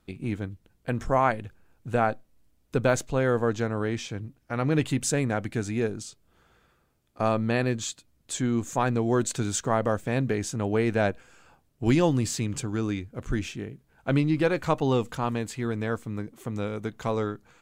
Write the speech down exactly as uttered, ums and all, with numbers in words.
even, and pride that the best player of our generation, and I'm going to keep saying that because he is, uh, managed to find the words to describe our fan base in a way that we only seem to really appreciate. I mean, you get a couple of comments here and there from the from the, the color